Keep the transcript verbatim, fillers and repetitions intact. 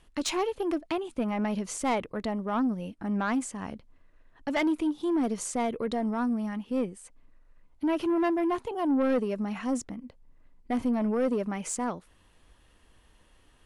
I try to think of anything I might have said or done wrongly on my side, of anything he might have said or done wrongly on his, and I can remember nothing unworthy of my husband, nothing unworthy of myself.